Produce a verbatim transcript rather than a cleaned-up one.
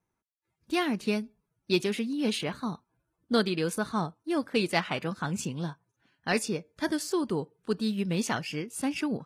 第二天，也就是一月十号，诺第留斯号又可以在海中航行了，而且它的速度不低于每小时三十五